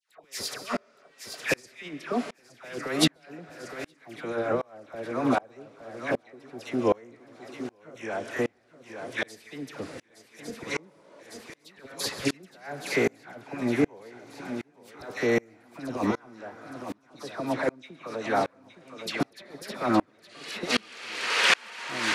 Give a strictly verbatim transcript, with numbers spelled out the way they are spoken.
è spinto, è provinciale, anche della Padre Lombardi, tutti voi, girate, girate, è spinto, c'è la possibilità che alcuni di voi fate una domanda, possiamo fare un piccolo dialogo,